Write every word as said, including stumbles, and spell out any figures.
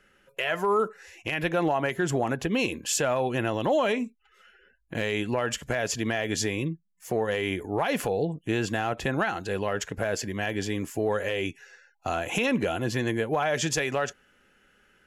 ever anti-gun lawmakers wanted to mean. So in Illinois, a large capacity magazine for a rifle is now ten rounds. A large capacity magazine for a uh, handgun is anything that, well, I should say large